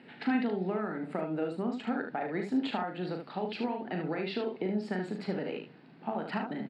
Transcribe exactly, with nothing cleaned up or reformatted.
trying to learn from those most hurt by recent charges of cultural and racial insensitivity. Paula Tutman